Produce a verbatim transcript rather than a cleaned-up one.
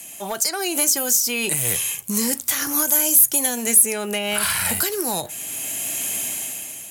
もちろんいいでしょうし、ええ、ぬたも大好きなんですよね、はい、他にも